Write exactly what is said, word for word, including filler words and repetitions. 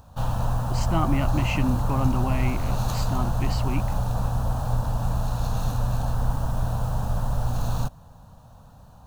The Start Me Up mission got underway at the start of this week.